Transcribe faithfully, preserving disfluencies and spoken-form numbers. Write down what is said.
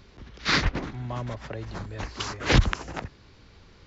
мама фредди меркьюри